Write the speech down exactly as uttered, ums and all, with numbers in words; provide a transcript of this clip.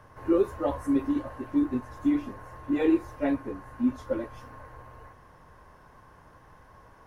Close proximity of the two institutions clearly strengthens each collection.